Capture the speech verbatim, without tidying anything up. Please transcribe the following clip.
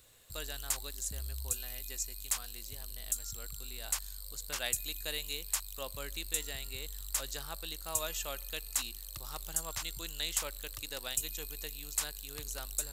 पर जाना होगा जिसे हमें खोलना है। जैसे कि मान लीजिए हमने एम एस वर्ड को लिया, उस पर राइट क्लिक करेंगे, प्रॉपर्टी पे जाएंगे और जहाँ पर लिखा हुआ है शॉर्टकट की, वहाँ पर हम अपनी कोई नई शॉर्टकट की दबाएंगे जो अभी तक यूज़ ना की हो। एग्जांपल